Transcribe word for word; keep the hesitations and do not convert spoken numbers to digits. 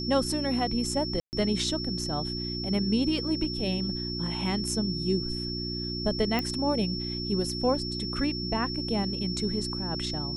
No sooner had he said this than he shook himself and immediately became a handsome youth. But the next morning he was forced to creep back again into his crab shell.